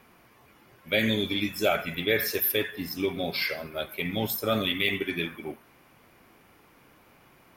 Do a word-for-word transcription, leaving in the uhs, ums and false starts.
Vengono utilizzati diversi effetti slow motion che mostrano i membri del gruppo.